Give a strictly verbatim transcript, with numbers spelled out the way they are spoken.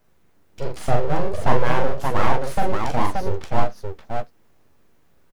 Die Zellen vernahmen zwei Zellklassen.